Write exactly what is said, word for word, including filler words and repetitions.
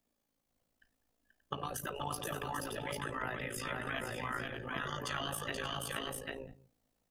Amongst the most important reading varieties are red, orange, jealous, and jealous, and